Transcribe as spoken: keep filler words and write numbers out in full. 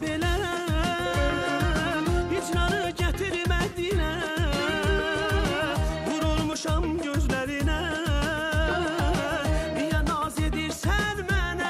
Belə heç narı gətirmədinə, vurulmuşam gözlərinə. Niyə naz edirsən mənə?